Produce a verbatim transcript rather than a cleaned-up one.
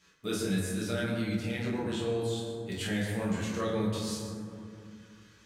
Listen, it's designed to give you tangible results. It transforms your struggle into